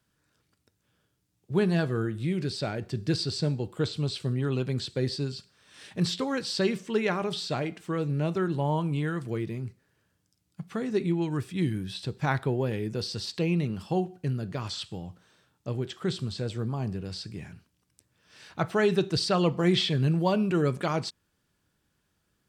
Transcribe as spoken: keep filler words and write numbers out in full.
Whenever you decide to disassemble Christmas from your living spaces and store it safely out of sight for another long year of waiting, I pray that you will refuse to pack away the sustaining hope in the gospel of which Christmas has reminded us again. I pray that the celebration and wonder of God's